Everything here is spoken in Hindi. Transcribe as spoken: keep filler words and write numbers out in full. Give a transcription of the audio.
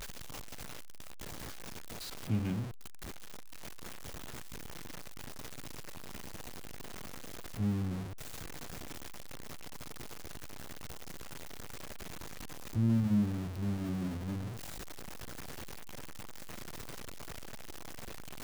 Mhm. Mm. Mhm, mhm.